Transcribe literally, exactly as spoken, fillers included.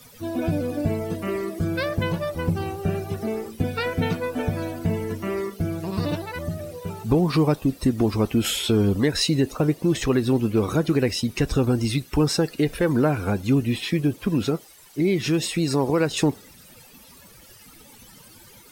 Bonjour à toutes et bonjour à tous, merci d'être avec nous sur les ondes de Radio Galaxie quatre-vingt-dix-huit point cinq F M, la radio du Sud toulousain, et je suis en relation